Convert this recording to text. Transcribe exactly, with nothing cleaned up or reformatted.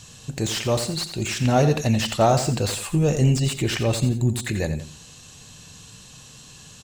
des Schlosses durchschneidet eine Straße das früher in sich geschlossene Gutsgelände.